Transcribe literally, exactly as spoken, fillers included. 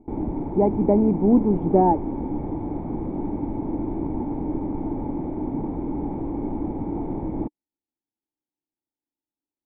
Я тебя не буду ждать.